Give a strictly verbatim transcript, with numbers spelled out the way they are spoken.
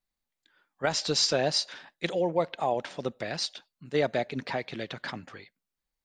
Rastus says it all worked out for the best, they are back in calculator country.